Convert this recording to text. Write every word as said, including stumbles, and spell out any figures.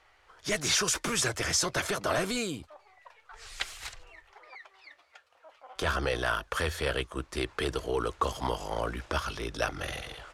Il y a des choses plus intéressantes à faire dans la vie. Carmela préfère écouter Pedro le cormoran lui parler de la mer.